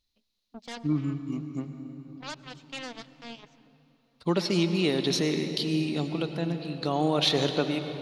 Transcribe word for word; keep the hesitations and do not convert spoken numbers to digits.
जब हम्म हम्म हम्म हम्म। बहुत मुश्किल हो जाता है ये सब। थोड़ा सा ये भी है जैसे कि हमको लगता है ना कि गांव और शहर का भी एक